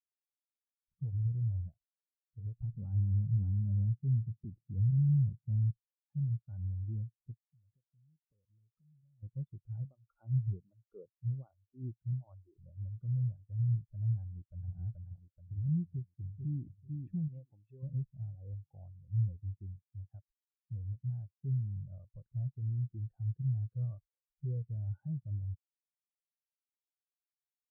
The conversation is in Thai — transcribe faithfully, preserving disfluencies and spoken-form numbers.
ผมไม่ได้นอนอ่ะเดี๋ยวพักไลน์มาแล้วไลน์มาแล้วซึ่งจะปิดเสียงก็ไม่ได้จะให้มันสั่นอย่างเดียวจะเหมือนกับยังไม่เปิดเลยก็ไม่ได้เพราะสุดท้ายบางครั้งเหตุมันเกิดระหว่างที่เขานอนอยู่เนี่ยมันก็ไม่อยากจะให้มีพนักงานมีปัญหาปัญหามีปัญหาและนี่คือสิ่งที่ที่ช่วงนี้ผมเชื่อว่า เอช อาร์ หลายองค์กรเนี่ยเหนื่อยจริงๆนะครับเหนื่อยมากๆซึ่งเอ่อพอดแคสต์ตัวนี้จริงๆทำขึ้นมาก็เพื่อจะให้กำลัง